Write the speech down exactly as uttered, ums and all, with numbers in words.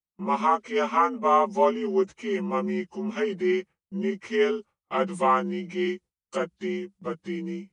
ꯃꯍꯥꯛꯀꯤ ꯑꯍꯥꯟꯕ ꯕꯣꯂꯤꯋꯨꯗꯀꯤ ꯃꯃꯤ ꯀꯨꯝꯍꯩꯗꯤ ꯅꯤꯈꯤꯜ ꯑꯗꯚꯥꯅꯤꯒꯤ ꯀꯠꯇꯤ ꯕꯠꯇꯤꯅꯤ꯫